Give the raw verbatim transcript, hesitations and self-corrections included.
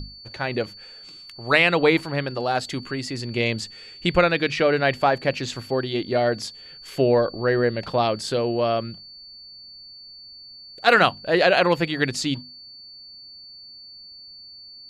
kind of ran away from him in the last two preseason games. He put on a good show tonight, five catches for forty-eight yards for Ray Ray McCloud. So, um, I don't know. I, I don't think you're going to see